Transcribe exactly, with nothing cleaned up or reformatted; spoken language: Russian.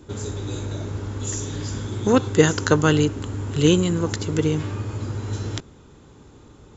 вот пятка болит ленин в октябре